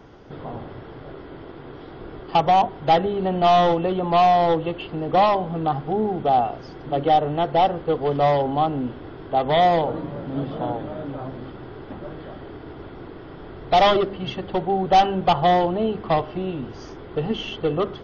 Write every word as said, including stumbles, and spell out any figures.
هوا دلیل ناله ما یک نگاه محبوب است، وگرنه درد غلامان دوا می‌خواهد. برای پیش تو بودن بهانه‌ای کافی است، بهشت لطف